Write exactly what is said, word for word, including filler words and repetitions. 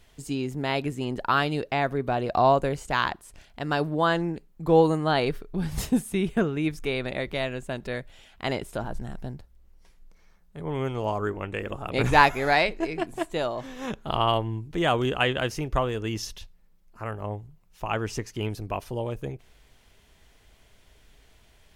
these magazines. I knew everybody, all their stats, and my one goal in life was to see a Leafs game at Air Canada Centre, and it still hasn't happened. And when we win the lottery one day, it'll happen. Exactly, right? It's still. Um, but yeah, we I, I've seen probably at least, I don't know, five or six games in Buffalo, I think.